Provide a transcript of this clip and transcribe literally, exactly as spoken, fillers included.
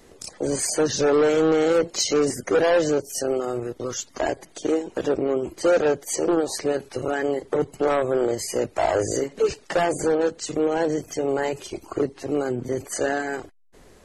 За съжаление, че изграждат се нови площадки, ремонтират се, но след това не, отново не се пази. Бих казала, че младите майки, които имат деца,